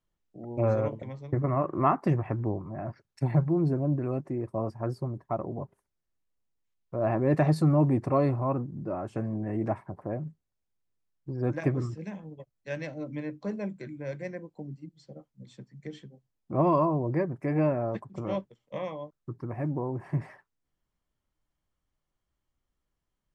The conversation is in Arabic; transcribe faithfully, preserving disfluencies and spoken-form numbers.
وذا روك آه مثلا. كيفن هارت ما عدتش بحبهم يعني كنت بحبهم زمان، دلوقتي خلاص حاسسهم اتحرقوا بقى. فبقيت احس ان هو بيتراي هارد عشان يضحك، فاهم؟ بالذات لا كيفن. بس لا هو يعني من القلة الأجانب الكوميديين بصراحة، مش هتنكرش ده. اه اه هو جامد كده كده، كنت شكله ب... شاطر اه. كنت بحبه أوي.